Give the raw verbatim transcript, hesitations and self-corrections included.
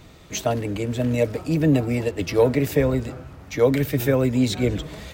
Outstanding games in there, but even the way that the geography, the geography fell of these games,